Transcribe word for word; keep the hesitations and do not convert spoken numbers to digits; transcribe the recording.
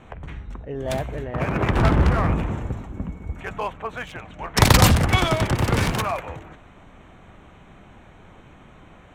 Left, left. Get those positions. We're being done. Bravo.